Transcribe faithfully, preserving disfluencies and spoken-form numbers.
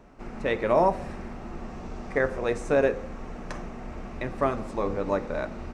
Take it off, carefully set it in front of the flow hood like that.